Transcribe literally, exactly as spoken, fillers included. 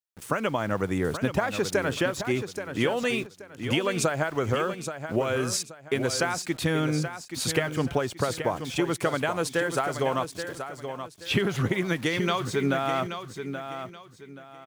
friend of mine over the years, Natasha Staniszewski. The only dealings I had with her was in the Saskatoon, Saskatchewan Place press box. She was coming down the stairs, I was going up the stairs. She was reading the game notes and. Uh,